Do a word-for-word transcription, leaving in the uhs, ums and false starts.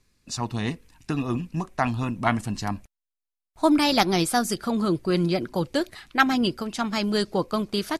sau thuế, tương ứng mức tăng hơn ba mươi phần trăm. Hôm nay là ngày giao dịch không hưởng quyền nhận cổ tức năm hai nghìn không trăm hai mươi của Công ty Phát